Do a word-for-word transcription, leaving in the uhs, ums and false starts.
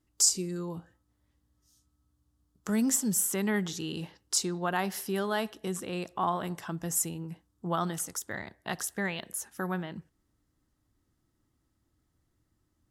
to bring some synergy to what I feel like is a all-encompassing wellness experience experience for women.